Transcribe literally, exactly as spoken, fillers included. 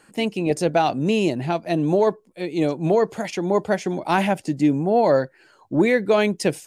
thinking it's about me and how, and more, you know, more pressure, more pressure, more, I have to do more, we're going to